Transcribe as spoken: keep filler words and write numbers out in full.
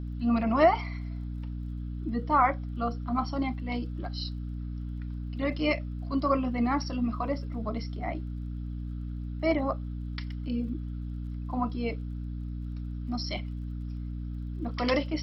Número nueve. de Tarte, los Amazonia Clay Blush. Creo que junto con los de NARS son los mejores rubores que hay. Pero, eh, como que, no sé, los colores que